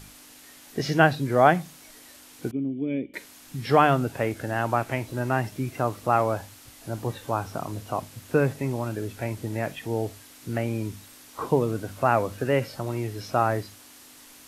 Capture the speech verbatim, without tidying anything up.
This is nice and dry. We're going to work dry on the paper now by painting a nice detailed flower and a butterfly set on the top. The first thing I want to do is paint in the actual main colour of the flower. For this I want to use the size